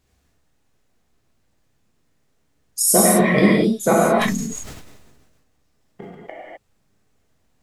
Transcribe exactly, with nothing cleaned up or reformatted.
صح حقيقي صح.